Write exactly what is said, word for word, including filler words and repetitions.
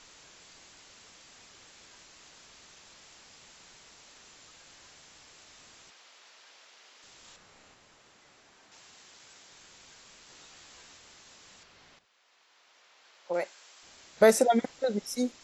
Ouais. Bah, c'est la même chose ici.